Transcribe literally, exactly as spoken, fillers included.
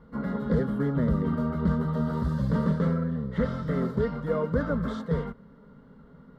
every May. Hit me with your rhythm stick.